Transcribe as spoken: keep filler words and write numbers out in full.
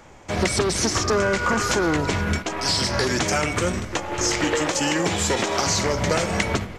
This is Sister Kofu. This is Eddie Tanton speaking to you from Aswad Band.